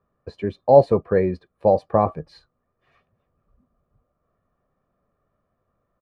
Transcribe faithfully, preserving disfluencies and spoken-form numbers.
ancestors also praised false prophets.